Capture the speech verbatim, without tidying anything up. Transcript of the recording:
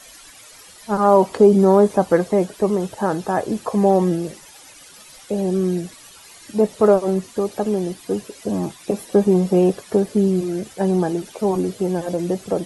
Ah, ok, no, está perfecto, me encanta. Y como mm, em, de pronto también estos, mm, estos insectos y animales que evolucionaron de pronto